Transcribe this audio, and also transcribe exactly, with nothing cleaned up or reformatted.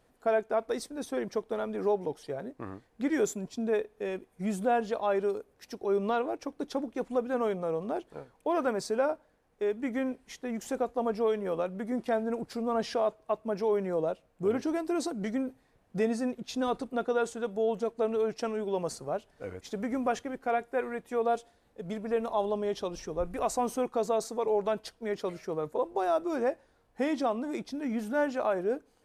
karakter. Hatta ismini de söyleyeyim, çok da önemli değil, Roblox yani. Hı hı. Giriyorsun, içinde e, yüzlerce ayrı küçük oyunlar var. Çok da çabuk yapılabilen oyunlar onlar. Evet. Orada mesela e, bir gün işte yüksek atlamacı oynuyorlar. Bir gün kendini uçurumdan aşağı at, atmaca oynuyorlar. Böyle evet. çok enteresan. Bir gün denizin içine atıp ne kadar sürede boğulacaklarını ölçen uygulaması var. Evet. İşte bir gün başka bir karakter üretiyorlar. Birbirlerini avlamaya çalışıyorlar. Bir asansör kazası var, oradan çıkmaya çalışıyorlar falan. Bayağı böyle heyecanlı ve içinde yüzlerce ayrı